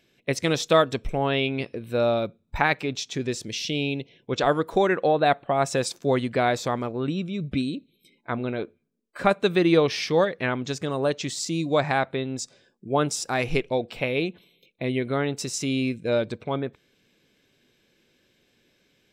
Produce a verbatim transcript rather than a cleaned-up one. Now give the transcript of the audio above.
It's going to start deploying the package to this machine, which I recorded all that process for you guys. So I'm going to leave you be. I'm going to cut the video short, and I'm just going to let you see what happens once I hit OK. And you're going to see the deployment